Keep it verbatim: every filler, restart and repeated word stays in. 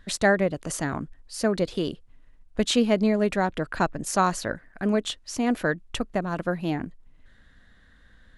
started at the sound, so did he, but she had nearly dropped her cup and saucer, on which Sanford took them out of her hand.